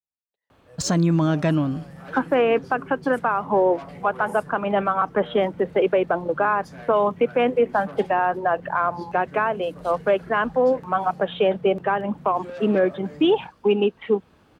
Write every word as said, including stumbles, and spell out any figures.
Saan yung mga gano'n? Kasi 'pag sa trabaho, tumatanggap kami ng mga pasyente sa iba-ibang lugar. So, depende saan sila nag, um, gagaling. So, for example, mga pasyente galing from emergency, we need to